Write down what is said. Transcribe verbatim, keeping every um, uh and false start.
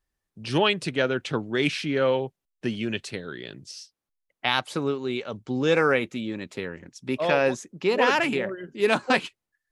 joined together to ratio the Unitarians. Absolutely obliterate the Unitarians, because oh, get out of here. You know, like